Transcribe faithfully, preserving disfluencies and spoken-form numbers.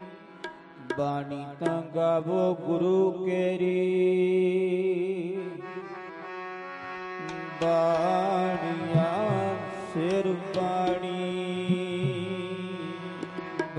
बाणी ता गावो गुरु केरी बाणिया सिर बाणी